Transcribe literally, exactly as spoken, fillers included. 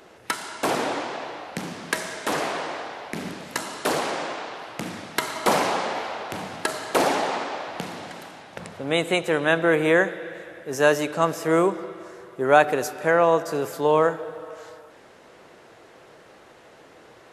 The main thing to remember here is as you come through, your racket is parallel to the floor.